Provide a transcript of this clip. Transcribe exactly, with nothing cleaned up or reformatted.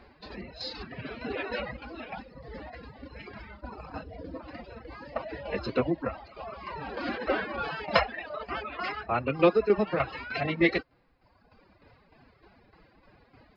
It's a double run. And another double run. Can he make it?